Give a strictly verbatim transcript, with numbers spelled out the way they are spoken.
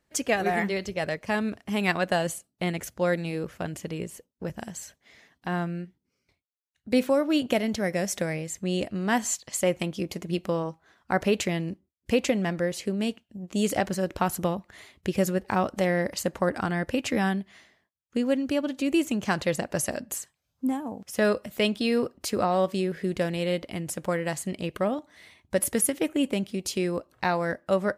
together. We can do it together. Come hang out with us and explore new fun cities with us. Um, before we get into our ghost stories, we must say thank you to the people, our patron patron members who make these episodes possible, because without their support on our Patreon, we wouldn't be able to do these encounters episodes. No. So thank you to all of you who donated and supported us in April, but specifically thank you to our over